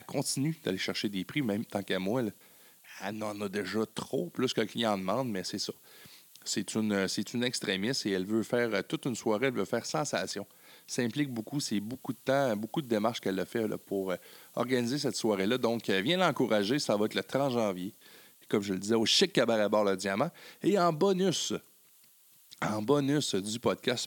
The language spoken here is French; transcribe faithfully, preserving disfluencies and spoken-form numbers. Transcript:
elle continue d'aller chercher des prix, même tant qu'à moi. Là, elle en a déjà trop, plus que le client demande, mais c'est ça. C'est une, c'est une extrémiste et elle veut faire toute une soirée, elle veut faire sensation. Ça implique beaucoup, c'est beaucoup de temps, beaucoup de démarches qu'elle a fait là, pour euh, organiser cette soirée-là. Donc, euh, viens l'encourager, ça va être le trente janvier, comme je le disais, au Chic Cabaret Bar Le Diamant. Et en bonus, en bonus du podcast